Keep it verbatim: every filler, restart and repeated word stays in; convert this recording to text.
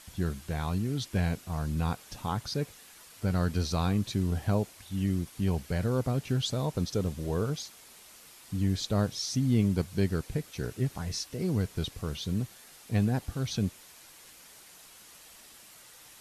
your values that are not toxic, that are designed to help you feel better about yourself instead of worse, you start seeing the bigger picture. If I stay with this person and that person